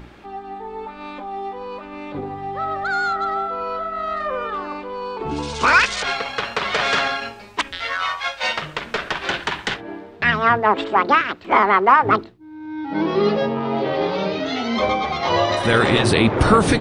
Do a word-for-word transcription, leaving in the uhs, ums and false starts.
I almost forgot for a moment. There is a perfect